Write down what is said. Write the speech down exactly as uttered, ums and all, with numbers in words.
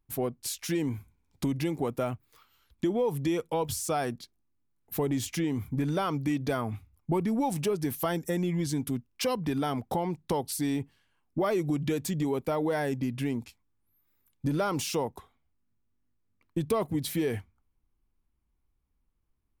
for stream to drink water, the wolf dey upside for the stream, the lamb dey down. But the wolf just dey find any reason to chop the lamb, come talk say, why you go dirty the water where I dey drink? The lamb shock. He talk with fear.